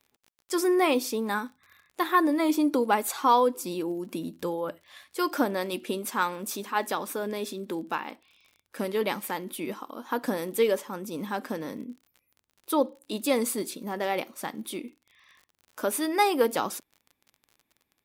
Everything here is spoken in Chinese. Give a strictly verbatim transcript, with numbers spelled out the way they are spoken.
就是内心啊，但他的内心独白超级无敌多诶，就可能你平常其他角色内心独白可能就两三句好了，他可能这个场景他可能做一件事情他大概两三句，可是那个角色